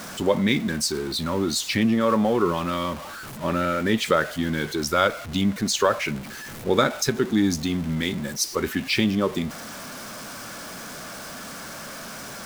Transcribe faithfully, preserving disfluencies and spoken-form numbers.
So what maintenance is, you know, is changing out a motor on a on an H V A C unit, is that deemed construction? Well, that typically is deemed maintenance. But if you're changing out the